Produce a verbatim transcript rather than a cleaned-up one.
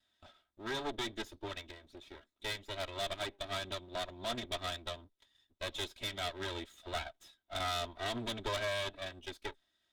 really big disappointing games this year. Games that had a lot of hype behind them, a lot of money behind them, that just came out really flat. Um, I'm going to go ahead and just get